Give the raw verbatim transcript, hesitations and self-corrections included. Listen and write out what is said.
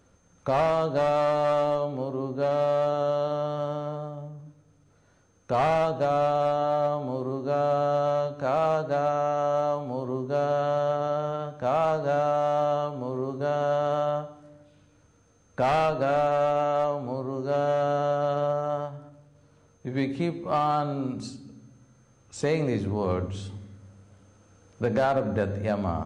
Kaka Muruga Kaka Muruga Kaka Muruga Kaka Muruga Kaka Muruga. If we keep on saying these words, the god of death, Yama,